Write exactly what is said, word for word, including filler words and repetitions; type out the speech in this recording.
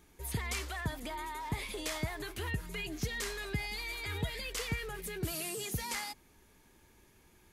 type of guy, yeah, the perfect gentleman. And when he came up to me, he said,